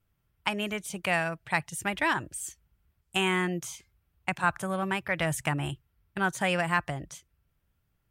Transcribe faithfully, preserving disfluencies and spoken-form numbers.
I needed to go practice my drums. And I popped a little microdose gummy. And I'll tell you what happened.